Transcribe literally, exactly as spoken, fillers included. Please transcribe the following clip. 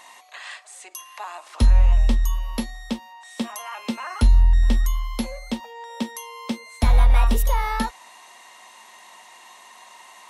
C'est pas vrai. Salama. Salama Discord.